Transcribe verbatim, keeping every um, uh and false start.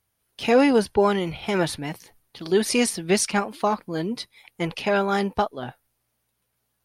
Carey was born in Hammersmith to Lucius Viscount Falkland and Caroline Butler.